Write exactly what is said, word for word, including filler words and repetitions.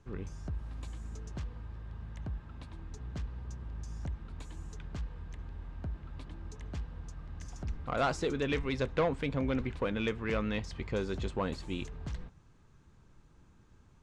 Three. Alright, that's it with the liveries. I don't think I'm going to be putting a livery on this because I just want it to be